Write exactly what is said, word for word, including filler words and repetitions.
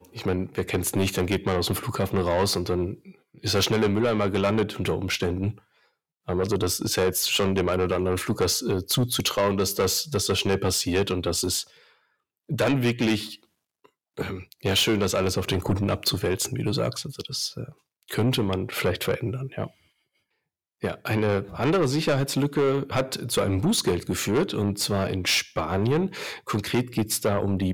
ich meine, wer kennt es nicht, dann geht man aus dem Flughafen raus und dann ist er schnell im Mülleimer gelandet unter Umständen. Also das ist ja jetzt schon dem einen oder anderen Fluggast äh, zuzutrauen, dass das, dass das schnell passiert und das ist dann wirklich ähm, ja schön, das alles auf den Kunden abzuwälzen, wie du sagst. Also das äh, könnte man vielleicht verändern, ja. Ja, eine andere Sicherheitslücke hat zu einem Bußgeld geführt, und zwar in Spanien. Konkret geht es da um die